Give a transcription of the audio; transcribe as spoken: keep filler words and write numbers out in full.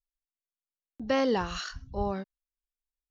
belach or